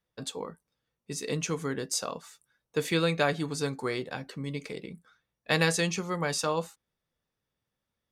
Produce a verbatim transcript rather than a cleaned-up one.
mentor, his introverted self, the feeling that he wasn't great at communicating. And as an introvert myself,